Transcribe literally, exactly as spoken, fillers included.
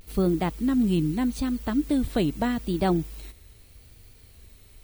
phường đạt năm nghìn năm trăm tám mươi tư phẩy ba tỷ đồng.